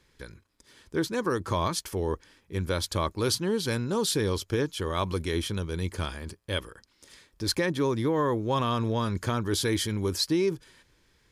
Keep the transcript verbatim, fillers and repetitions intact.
There's never a cost for InvestTalk listeners and no sales pitch or obligation of any kind, ever. To schedule your one-on-one conversation with Steve,